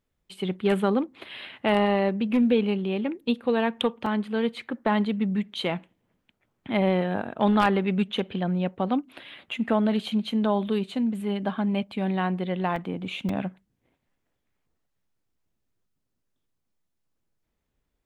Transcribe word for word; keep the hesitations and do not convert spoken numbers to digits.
yazalım. Ee, bir gün belirleyelim. İlk olarak toptancılara çıkıp bence bir bütçe, ee, onlarla bir bütçe planı yapalım. Çünkü onlar için içinde olduğu için bizi daha net yönlendirirler diye düşünüyorum.